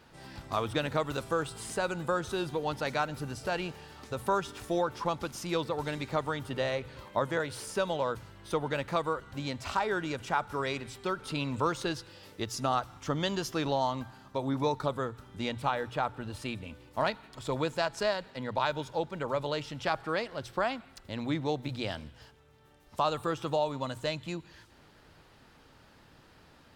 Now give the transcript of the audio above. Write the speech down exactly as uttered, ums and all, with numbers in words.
I was going to cover the first seven verses, but once I got into the study, the first four trumpet seals that we're going to be covering today are very similar. So we're going to cover the entirety of chapter eight. It's thirteen verses. It's not tremendously long, but we will cover the entire chapter this evening. All right? So with that said, and your Bible's open to Revelation chapter eight, let's pray, and we will begin. Father, first of all, we want to thank you